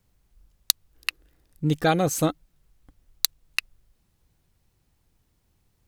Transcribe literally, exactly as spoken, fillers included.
Nikana sa